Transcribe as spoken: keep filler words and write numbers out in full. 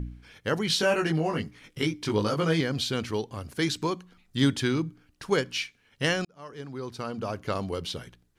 Every Saturday morning, eight to eleven a m Central on Facebook, YouTube, Twitch, and our in wheel time dot com website.